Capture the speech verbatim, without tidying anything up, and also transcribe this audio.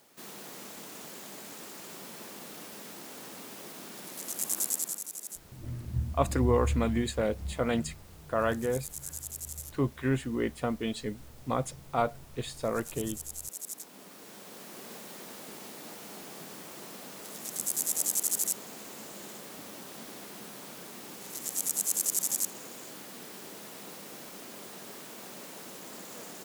Afterwards, Medusa challenged Karagias to a Cruiserweight Championship match at Starrcade.